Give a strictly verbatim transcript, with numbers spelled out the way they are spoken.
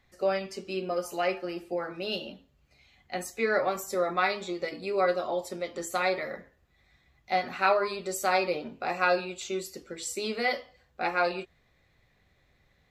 going to be most likely for me. And Spirit wants to remind you that you are the ultimate decider. And how are you deciding? By how you choose to perceive it, by how you